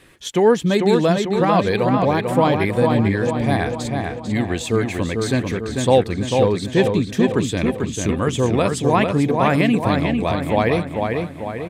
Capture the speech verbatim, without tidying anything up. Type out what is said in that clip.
Stores may Stores be less may crowded, crowded on Black Friday on Black than in years past. past. New research from Accenture Consulting shows fifty-two percent of consumers are less likely to buy anything on Black Friday.